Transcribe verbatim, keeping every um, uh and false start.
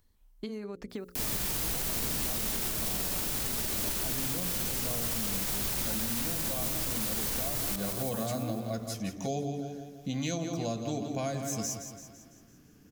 И вот такие вот... Его рану от цветков и не укладу пальцы